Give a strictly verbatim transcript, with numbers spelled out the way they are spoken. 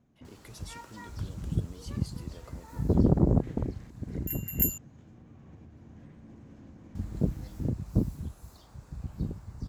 et que ça supprime de plus en plus de métiers, si tu es d'accord avec moi.